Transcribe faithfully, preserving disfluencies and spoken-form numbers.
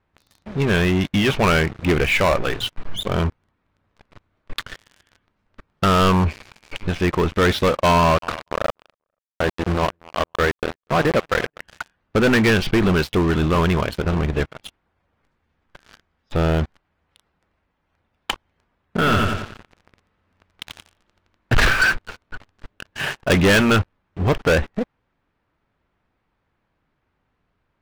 you know, you, you just want to give it a shot at least. So, um, this vehicle is very slow. Oh, crap. I did not upgrade it. Oh, I did upgrade it. But then again, the speed limit is still really low anyway, so it doesn't make a difference. So, uh. again, what the heck?